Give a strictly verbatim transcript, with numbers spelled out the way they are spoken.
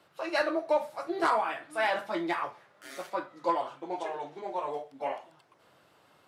sa yaay dama ko fa ñaawaayam sa yaay dafa ñaaw dafa golo la dama golo la dama golo golo